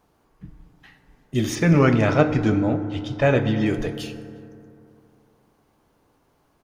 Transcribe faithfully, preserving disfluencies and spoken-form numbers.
Il s'éloigna rapidement et quitta la bibliothèque.